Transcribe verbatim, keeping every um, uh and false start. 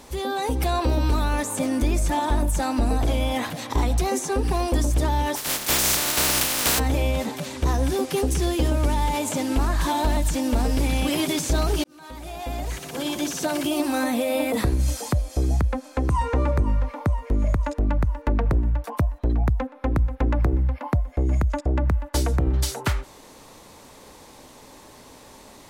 Feel like I'm on Mars in this hot summer air. I dance among the stars in my head. I look into your eyes and my heart's in my neck. With this song in my head, with this song in my head.